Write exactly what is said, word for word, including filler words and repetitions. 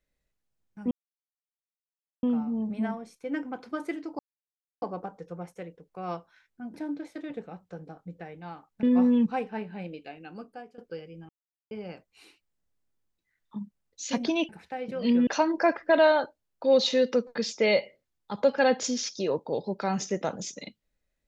なんかうんうんうん。見直して、なんかまあ飛ばせるところはババって飛ばしたりとか、なんかちゃんとしたルールがあったんだみたいな、なんか、あ、うん。はいはいはいみたいな、もう一回ちょっとやり直して、で、なん先に、か付帯状況、うん、感覚からこう習得して、後から知識をこう補完してたんですね。